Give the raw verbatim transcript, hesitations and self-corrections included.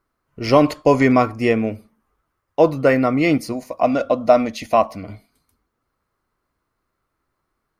"Rząd powie Mahdiemu: oddaj nam jeńców, a my oddamy ci Fatmę."